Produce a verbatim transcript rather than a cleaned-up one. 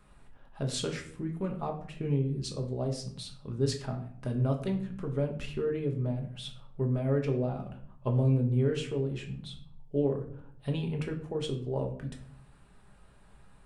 have such frequent opportunities of license of this kind that nothing could prevent purity of manners were marriage allowed among the nearest relations, or any intercourse of love between